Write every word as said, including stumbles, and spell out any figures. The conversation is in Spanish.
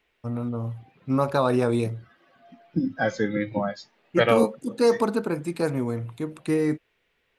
No, no, no, no acabaría bien. Así mismo es. ¿Y tú, Pero tú qué sí, deporte practicas, mi buen? ¿Qué, qué?